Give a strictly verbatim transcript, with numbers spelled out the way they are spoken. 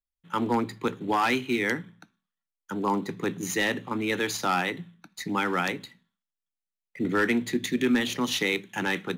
I'm going to put Y here. I'm going to put Z on the other side to my right, converting to two-dimensional shape, and I put